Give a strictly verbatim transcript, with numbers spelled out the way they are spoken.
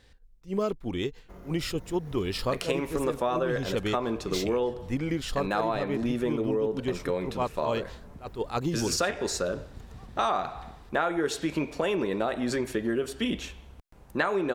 তিমারপুরে উনিশশো চোদ্দোয় সরকারি প্রেসের কর্মী হিসেবে দিল্লির সরকারিভাবে দুর্গাপুজোর সূত্রপাত হয় তা তো আগেই বলেছেন। Ah, now you're speaking plainly and not using figurative speech. Now we know